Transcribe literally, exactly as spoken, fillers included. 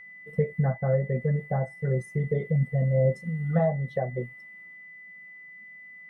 یک نفره بدون دسترسی به اینترنت منع می‌شوید.